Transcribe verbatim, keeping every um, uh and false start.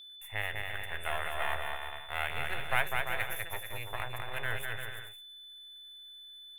ten, ten dollars off. Uh, usually prices hopefully find winners.